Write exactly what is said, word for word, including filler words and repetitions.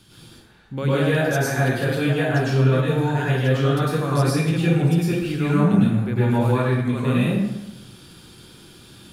باید از حرکت‌های عجولانه و هیجانات کاذبی که محیط پیرامونمون به ما وارد می‌کنه